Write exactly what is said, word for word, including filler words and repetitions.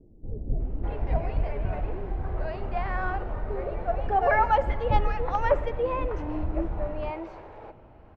Keep going. Going down. Go, we're almost at the end. We're almost at the end. We're at the end.